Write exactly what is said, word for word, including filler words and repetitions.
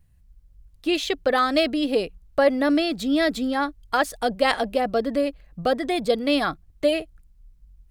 किश पराने बी हे पर नमें जि'यां जि'यां अस अग्गै अग्गै बधदे बधदे जन्ने आं ते